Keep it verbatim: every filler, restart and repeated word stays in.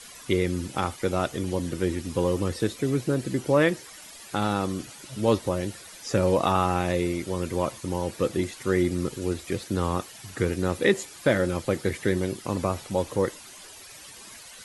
game after that in one division below my sister was meant to be playing. Um, was playing. So I wanted to watch them all, but the stream was just not good enough. It's fair enough, like they're streaming on a basketball court.